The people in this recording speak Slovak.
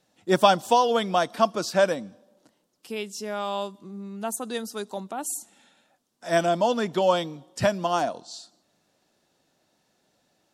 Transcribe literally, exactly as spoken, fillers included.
If I'm following my compass heading, keď uh, nasledujem svoj kompas, and I'm only going ten miles,